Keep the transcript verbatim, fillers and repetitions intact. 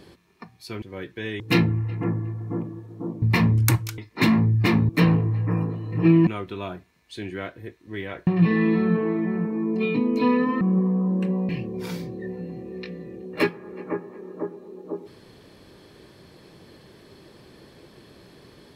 seven to eight B, no delay, as soon as you hit react.